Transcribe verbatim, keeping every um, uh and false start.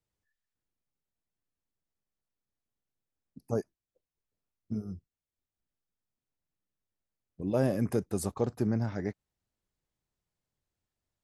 طيب. مم. والله انت انت ذكرت منها حاجات